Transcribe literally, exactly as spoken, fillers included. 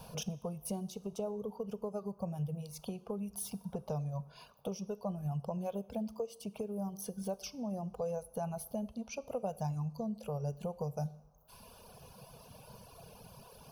Czni policjanci Wydziału Ruchu Drogowego Komendy Miejskiej Policji w Bytomiu, którzy wykonują pomiary prędkości kierujących, zatrzymują pojazdy, a następnie przeprowadzają kontrole drogowe.